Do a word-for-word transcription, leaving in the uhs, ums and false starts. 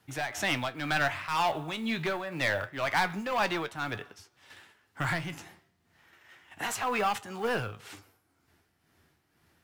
Exact same. Like no matter how, when you go in there, you're like, I have no idea what time it is, right? And that's how we often live.